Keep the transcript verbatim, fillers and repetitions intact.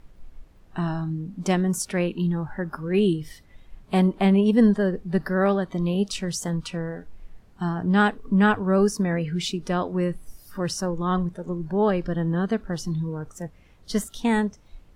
um, demonstrate, you know, her grief. And, and even the, the girl at the nature center, uh, not, not Rosemary, who she dealt with for so long with the little boy, but another person who works there, just can't